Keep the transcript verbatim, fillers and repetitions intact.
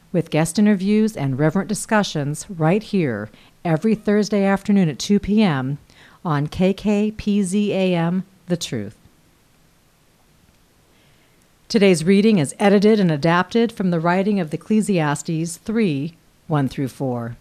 with guest interviews and reverent discussions right here every Thursday afternoon at two p.m. on K K P Z A M, The Truth. Today's reading is edited and adapted from the writing of Ecclesiastes three, one through four.